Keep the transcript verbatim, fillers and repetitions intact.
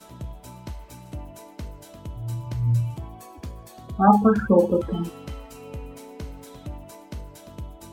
Папа шепотом: